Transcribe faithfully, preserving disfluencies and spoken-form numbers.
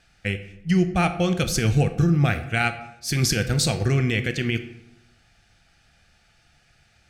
อยู่ปะปนกับเสือโหดรุ่นใหม่ครับซึ่งเสือทั้งสองรุ่นเนี่ยก็จะมี